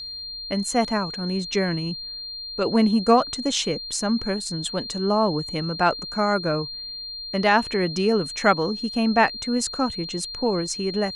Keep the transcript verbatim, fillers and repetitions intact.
and set out on his journey, but when he got to the ship some persons went to law with him about the cargo, and after a deal of trouble he came back to his cottage as poor as he had left